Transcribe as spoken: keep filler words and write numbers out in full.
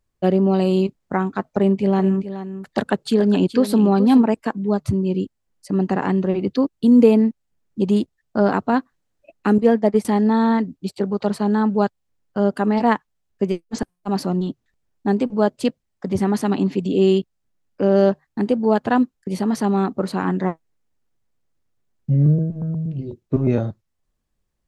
Dari mulai perangkat perintilan terkecilnya itu semuanya mereka buat sendiri. Sementara Android itu inden. Jadi eh, apa? Ambil dari sana, distributor sana buat eh, kamera kerjasama sama Sony. Nanti buat chip kerjasama sama NVIDIA. Eh, nanti buat RAM kerjasama sama perusahaan RAM. Hmm, gitu ya.